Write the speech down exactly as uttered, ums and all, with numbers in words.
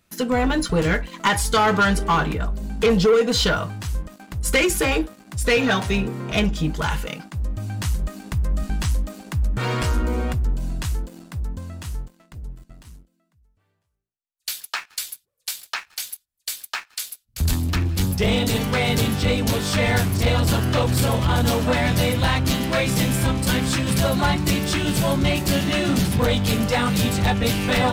Instagram and Twitter at Starburns Audio. Enjoy the show. Stay safe, stay healthy, and keep laughing. Dan and Ren and Jay will share tales of folks so unaware they lack in grace and sometimes choose the life they choose will make the news. Breaking down each epic fail,